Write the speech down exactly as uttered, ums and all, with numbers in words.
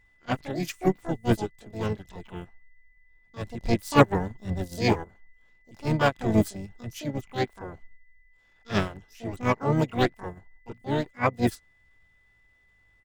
After each fruitful visit to the undertaker, and he paid several in his zeal, he came back to Lucy, and she was grateful. And she was not only grateful, but very obvious